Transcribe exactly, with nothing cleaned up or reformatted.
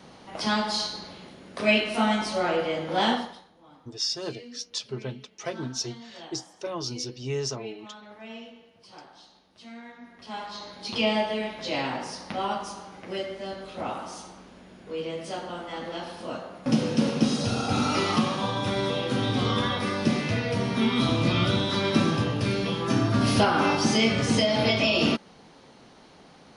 Touch, grapevines right and left. The cervix to prevent pregnancy is thousands of years old. Touch, turn, touch, together, jazz, box with the cross. Weight ends up on that left foot. Five, six, seven, eight.